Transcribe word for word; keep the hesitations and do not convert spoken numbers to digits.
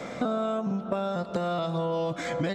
Patah ho